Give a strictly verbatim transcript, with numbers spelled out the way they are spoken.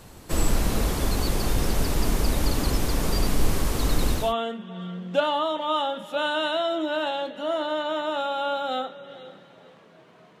قدر فهدى